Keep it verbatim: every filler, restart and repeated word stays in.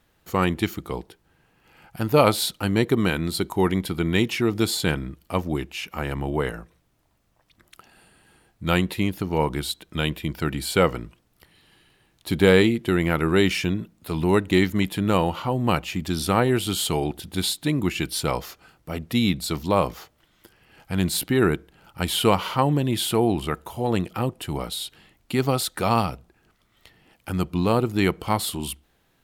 find difficult, and thus I make amends according to the nature of the sin of which I am aware. nineteenth of August, nineteen thirty-seven. Today, during adoration, the Lord gave me to know how much He desires a soul to distinguish itself by deeds of love. And in spirit, I saw how many souls are calling out to us, "Give us God." And the blood of the apostles